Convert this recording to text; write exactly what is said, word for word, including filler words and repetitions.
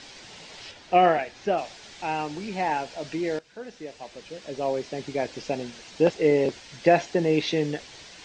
All right, so um, we have a beer courtesy of Publisher. As always, thank you guys for sending this. This is Destination